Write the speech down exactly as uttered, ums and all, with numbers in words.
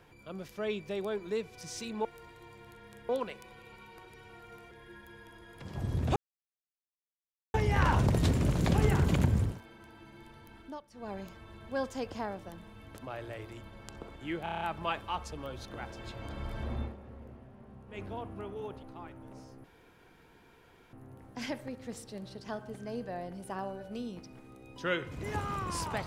I'm afraid they won't live to see more morning. Not to worry. We'll take care of them. My lady, you have my uttermost gratitude. May God reward your kindness. Every Christian should help his neighbor in his hour of need. True. Yeah!